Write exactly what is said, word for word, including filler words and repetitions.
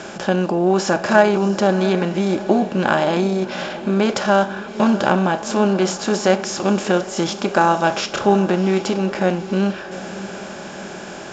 großer K I-Unternehmen wie OpenAI, Meta und Amazon bis zu sechsundvierzig Gigawatt Strom benötigen könnten.